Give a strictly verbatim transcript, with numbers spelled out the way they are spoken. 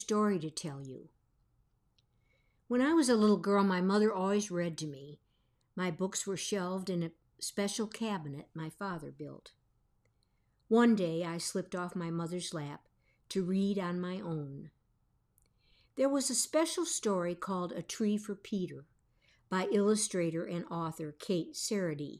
story to tell you. When I was a little girl, my mother always read to me. My books were shelved in a special cabinet my father built. One day I slipped off my mother's lap to read on my own. There was a special story called A Tree for Peter by illustrator and author Kate Sarady.